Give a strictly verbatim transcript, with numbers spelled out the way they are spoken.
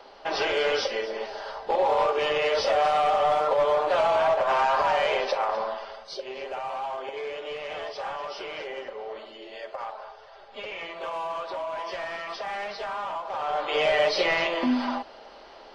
知识，无比相功德台长，祈祷余年上续如意法，印度众真善小方便心。